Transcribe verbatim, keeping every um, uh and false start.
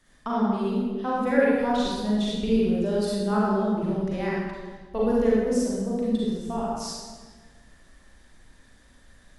Ah me, how very cautious men should be with those who not alone behold the act, but with their wisdom look into the thoughts.